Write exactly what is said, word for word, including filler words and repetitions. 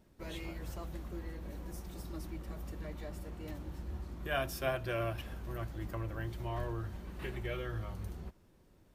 Yourself included, this just must be tough to digest at the end. Yeah, it's sad. Uh, we're not going to be coming to the ring tomorrow. We're getting together. Um,